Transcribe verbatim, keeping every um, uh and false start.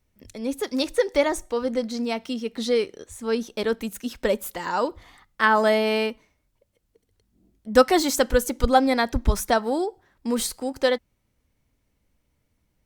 nechcem, nechcem teraz povedať, že nejakých akože svojich erotických predstav, ale dokážeš sa proste podľa mňa na tú postavu mužskú, ktorá